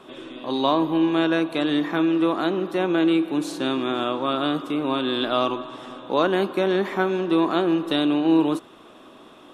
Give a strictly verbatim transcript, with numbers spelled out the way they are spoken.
اللهم لك الحمد أنت ملك السماوات والأرض، ولك الحمد أنت نور